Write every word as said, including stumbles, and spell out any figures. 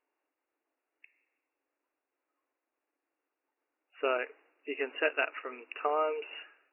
So you can set that from times